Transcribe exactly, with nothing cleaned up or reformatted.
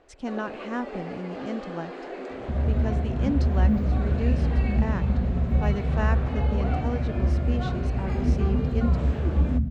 This cannot happen in the intellect, because the intellect is reduced to act by the fact that the intelligible species are received into it.